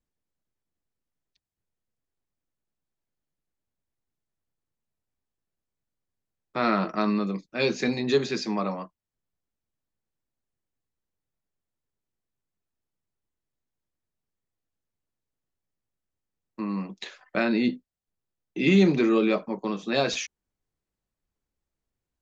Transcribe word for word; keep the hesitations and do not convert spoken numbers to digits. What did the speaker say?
Ha, anladım. Evet, senin ince bir sesin var ama. Hmm. Ben iyi, iyiyimdir rol yapma konusunda. Ya